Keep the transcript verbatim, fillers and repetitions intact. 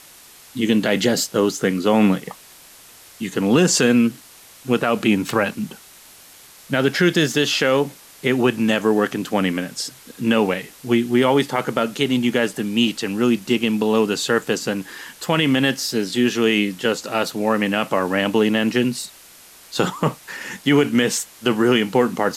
you can digest those things only. You can listen without being threatened. Now, the truth is, this show, it would never work in twenty minutes. No way. We we always talk about getting you guys to meet and really digging below the surface, and twenty minutes is usually just us warming up our rambling engines. So you would miss the really important parts.